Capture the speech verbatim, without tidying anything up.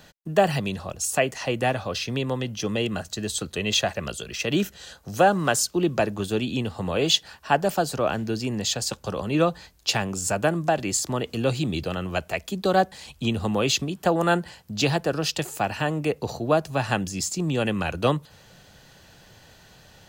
در همین حال سید حیدر هاشمی امام جمعه مسجد سلطانی شهر مزار شریف و مسئول برگزاری این همایش هدف از راه اندازی نشست قرآنی را چنگ زدن بر ریسمان الهی می‌دانند و تاکید دارد این همایش می‌تواند جهت رشد فرهنگ اخوت و همزیستی میان مردم